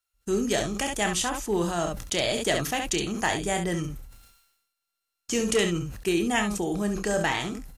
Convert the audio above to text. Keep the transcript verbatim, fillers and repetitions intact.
hướng dẫn cách chăm sóc phù hợp trẻ chậm phát triển tại gia đình. Chương trình Kỹ năng phụ huynh cơ bản